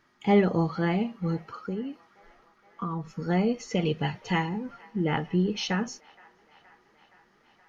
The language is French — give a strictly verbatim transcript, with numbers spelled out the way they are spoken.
Elle aurait repris, en vraie célibataire, la vie chaste.